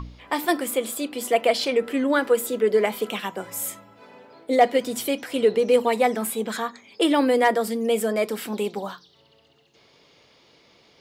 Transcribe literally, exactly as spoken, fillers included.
afin que celle-ci puisse la cacher le plus loin possible de la fée Carabosse. La petite fée prit le bébé royal dans ses bras et l'emmena dans une maisonnette au fond des bois.